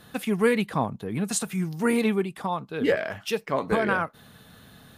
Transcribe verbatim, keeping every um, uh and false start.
stuff you really can't do. You know, the stuff you really, really can't do. Yeah, just can't do put an yeah. arrow,